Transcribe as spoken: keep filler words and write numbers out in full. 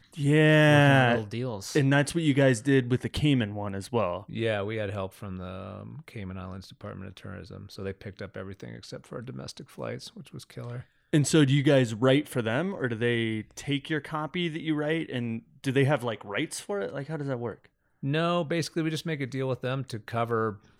Yeah. Little deals. And that's what you guys did with the Cayman one as well. Yeah, we had help from the um, Cayman Islands Department of Tourism. So they picked up everything except for our domestic flights, which was killer. And so do you guys write for them, or do they take your copy that you write, and do they have like rights for it? Like, how does that work? No, basically we just make a deal with them to cover